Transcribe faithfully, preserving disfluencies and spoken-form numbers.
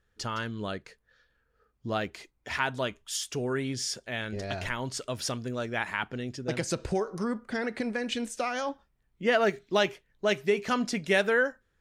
time like like had like stories and yeah. accounts of something like that happening to them, like a support group kind of convention style. Yeah, like like like they come together